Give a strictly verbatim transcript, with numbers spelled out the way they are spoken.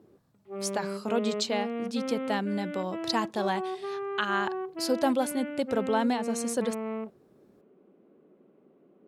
vztah rodiče s dítětem nebo přátelé a jsou tam vlastně ty problémy a zase se dost